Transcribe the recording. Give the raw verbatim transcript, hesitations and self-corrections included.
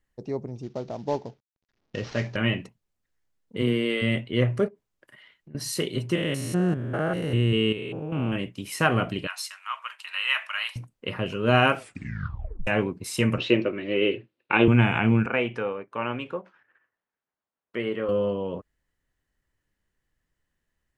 objetivo principal tampoco. Exactamente. Eh, y después, no sé, estoy pensando en monetizar la aplicación, ¿no? Porque la idea por ahí es ayudar, algo que cien por ciento me dé alguna, algún rédito económico, pero